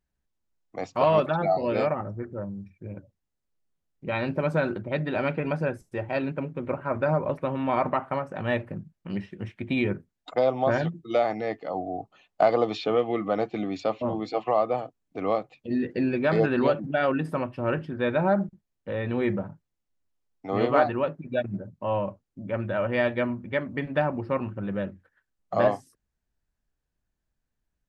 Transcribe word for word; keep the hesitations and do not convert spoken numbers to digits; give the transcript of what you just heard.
ما اه، يسمحلكش دهب صغيرة العائلات. على فكرة، مش يعني انت مثلا تعد الاماكن مثلا السياحية اللي انت ممكن تروحها في دهب، اصلا هم اربع خمس اماكن، مش مش كتير. تخيل مصر فاهم؟ كلها هناك، او اغلب الشباب والبنات اللي بيسافروا اه، بيسافروا على دهب دلوقتي. اللي اللي هي جامدة دلوقتي ترند. بقى ولسه ما اتشهرتش زي دهب، آه، نويبع. نويبع نويبع. دلوقتي جامدة، اه جامدة أوي، هي جنب جنب بين دهب وشرم، خلي بالك. اه. بس